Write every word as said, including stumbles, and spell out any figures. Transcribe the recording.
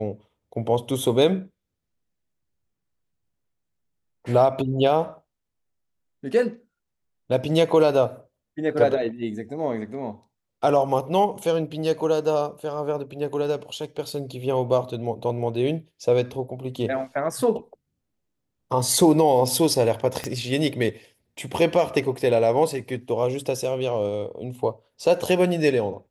qu'on qu'on pense tous au même. La piña, Lequel? la piña colada. Pina T'as colada, pas- exactement, exactement. Alors maintenant, faire une piña colada, faire un verre de piña colada pour chaque personne qui vient au bar te deman- t'en demander une, ça va être trop Et compliqué. on fait un saut. Un seau, non, un seau, ça a l'air pas très hygiénique, mais tu prépares tes cocktails à l'avance et que tu auras juste à servir euh, une fois. Ça, très bonne idée, Léandre.